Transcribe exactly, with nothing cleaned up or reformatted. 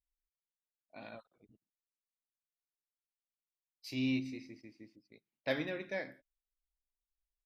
Ah, sí, sí, sí, sí, sí, sí, sí. También ahorita,